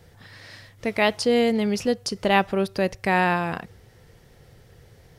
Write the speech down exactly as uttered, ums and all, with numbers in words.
Така че не мисля, че трябва просто е така